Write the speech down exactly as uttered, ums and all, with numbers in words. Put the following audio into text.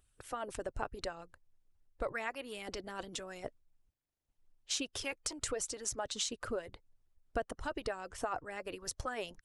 fun for the puppy dog, but Raggedy Ann did not enjoy it. She kicked and twisted as much as she could, but the puppy dog thought Raggedy was playing